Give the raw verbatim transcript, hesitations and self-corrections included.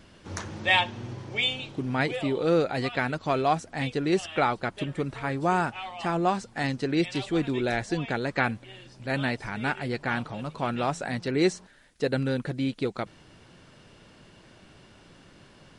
คุณไมค์ฟิลเออร์อัยการนครลอสแองเจลิสกล่าวกับชุมชนไทยว่าชาวลอสแองเจลิสจะช่วยดูแลซึ่งกันและกันและในฐานะอัยการของนครลอสแองเจลิสจะดำเนินคดีเกี่ยวกับ